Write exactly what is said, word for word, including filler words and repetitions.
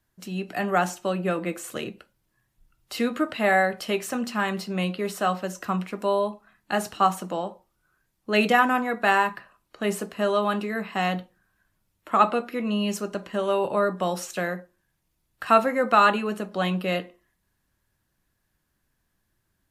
deep and restful yogic sleep. To prepare, take some time to make yourself as comfortable as possible. Lay down on your back, place a pillow under your head, prop up your knees with a pillow or a bolster, cover your body with a blanket,